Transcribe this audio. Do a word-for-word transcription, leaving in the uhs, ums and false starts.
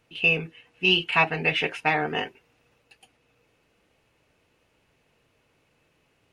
became the Cavendish experiment.